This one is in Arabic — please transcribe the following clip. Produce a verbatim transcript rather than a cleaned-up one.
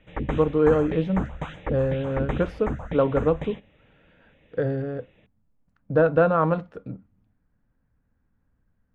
برضو اي اي ايجنت كرسر لو جربته، آه، ده ده انا عملت